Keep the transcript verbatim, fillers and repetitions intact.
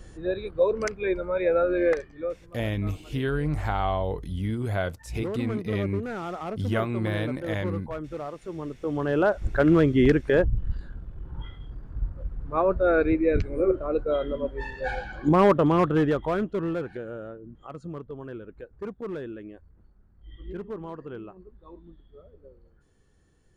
and hearing how you have taken in young men and மாவட்ட ரீதியா இருக்குங்களா இல்ல தாலுகா அந்த மாதிரி மாவட்ட மாவட்ட ரீதியா கோயம்புத்தூர்ல இருக்கு அரசு மருத்துவமனையில இருக்கு திருப்பூர்ல இல்லைங்க திருப்பூர் மாவட்டத்துல இல்ல